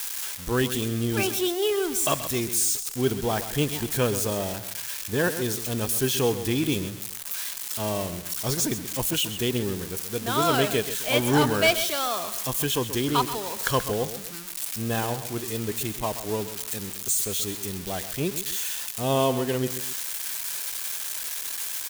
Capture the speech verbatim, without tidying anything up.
Breaking news. Breaking news. Updates with Blackpink because uh, there is an official dating. Um, I was gonna say official dating rumor. That, that no, doesn't make it a it's rumor. Official. Official dating couple. couple mm-hmm. now within the K-pop world and especially in Blackpink. Um, we're gonna be.